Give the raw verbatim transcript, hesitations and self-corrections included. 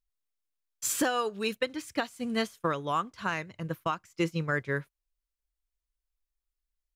So we've been discussing this for a long time, and the Fox Disney merger